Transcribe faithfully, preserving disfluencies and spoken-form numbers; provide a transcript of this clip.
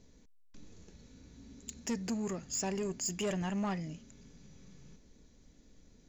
ты дура салют сбер нормальный